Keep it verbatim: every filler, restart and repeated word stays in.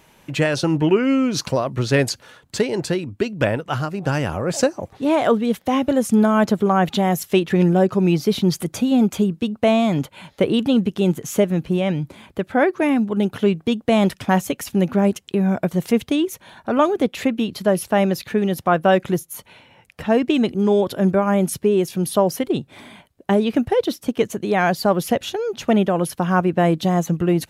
Jazz and Blues Club presents T and T Big Band at the Hervey Bay R S L. Yeah, it'll be a fabulous night of live jazz featuring local musicians, the T and T Big Band. The evening begins at seven p m. The program will include big band classics from the great era of the fifties, along with a tribute to those famous crooners by vocalists Kobe McNaught and Brian Spears from Soul City. Uh, you can purchase tickets at the R S L reception, twenty dollars for Hervey Bay Jazz and Blues Club.